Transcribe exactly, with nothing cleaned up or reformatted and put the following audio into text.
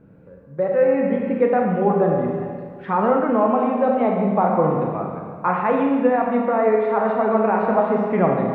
ব্যাটারির দিক থেকে এটা মোর দ্যান ডিসেন্ট। সাধারণত নর্মাল ইউজে আপনি একদিন পার করে নিতে পারবেন, আর হাই ইউজে আপনি প্রায় সাড়ে ছয় ঘন্টার আশেপাশে স্ক্রিন অন টাইম